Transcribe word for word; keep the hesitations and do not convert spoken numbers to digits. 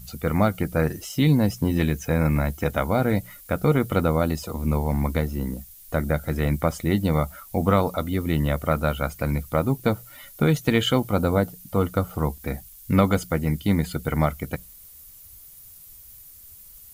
супермаркета сильно снизили цены на те товары, которые продавались в новом магазине. Тогда хозяин последнего убрал объявление о продаже остальных продуктов, то есть решил продавать только фрукты. Но господин Ким из супермаркета